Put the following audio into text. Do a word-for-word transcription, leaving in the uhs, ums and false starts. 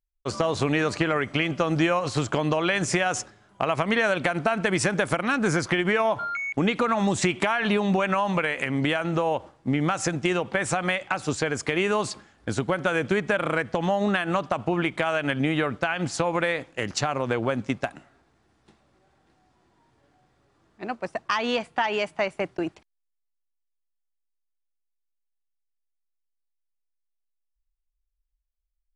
Estados Unidos, Hillary Clinton dio sus condolencias a la familia del cantante Vicente Fernández. Escribió: un ícono musical y un buen hombre, enviando mi más sentido pésame a sus seres queridos. En su cuenta de Twitter retomó una nota publicada en el New York Times sobre el charro de Huentitán. Bueno, pues ahí está, ahí está ese tuit.